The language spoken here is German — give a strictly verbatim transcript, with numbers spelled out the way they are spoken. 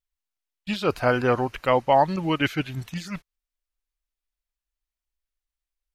Dieser Teil der Rodgaubahn wurde für den Diesel